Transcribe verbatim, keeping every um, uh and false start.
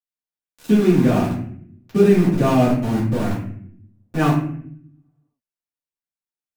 Suing God, putting God on trial. Now,